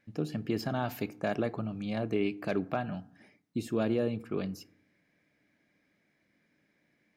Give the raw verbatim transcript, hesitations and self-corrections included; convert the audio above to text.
Entonces empiezan a afectar la economía de Carúpano y su área de influencia.